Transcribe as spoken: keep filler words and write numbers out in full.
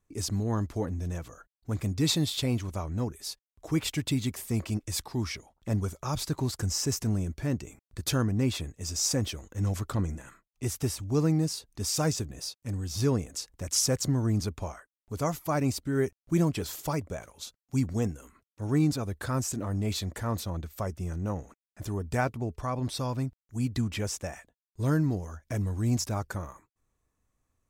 is more important than ever. When conditions change without notice, quick strategic thinking is crucial. And with obstacles consistently impending, determination is essential in overcoming them. It's this willingness, decisiveness, and resilience that sets Marines apart. With our fighting spirit, we don't just fight battles, we win them. Marines are the constant our nation counts on to fight the unknown. And through adaptable problem solving, we do just that. Learn more at marines dot com.